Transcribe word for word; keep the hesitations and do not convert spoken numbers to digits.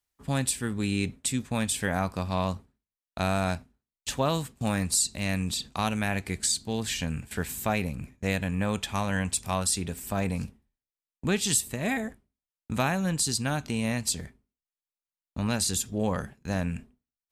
points for weed, two points for alcohol, uh, twelve points and automatic expulsion for fighting. They had a no-tolerance policy to fighting, which is fair. Violence is not the answer. Unless it's war, then